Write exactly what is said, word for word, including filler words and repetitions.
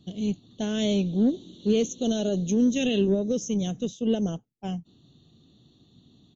e Taegu riescono a raggiungere il luogo segnato sulla mappa.